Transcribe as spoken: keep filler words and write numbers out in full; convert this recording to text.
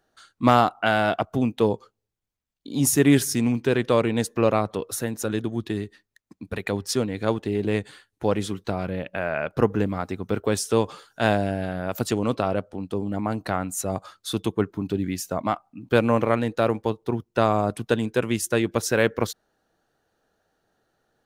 ma eh, appunto inserirsi in un territorio inesplorato senza le dovute precauzioni e cautele può risultare eh, problematico. Per questo eh, facevo notare appunto una mancanza sotto quel punto di vista. Ma per non rallentare un po' tutta, tutta l'intervista, io passerei al prossimo